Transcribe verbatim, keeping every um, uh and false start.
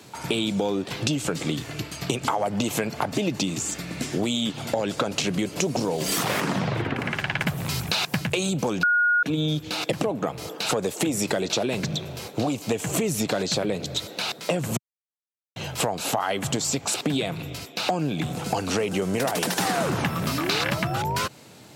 able differently in our different abilities. We all contribute to grow. Able, a program for the physically challenged. With the physically challenged, every from five to six p.m. only on Radio Miraya.